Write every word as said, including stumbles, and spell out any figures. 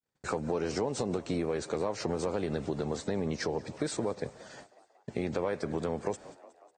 Їхав Борис Джонсон до Києва і сказав, що ми взагалі не будемо з ними нічого підписувати. І давайте будемо просто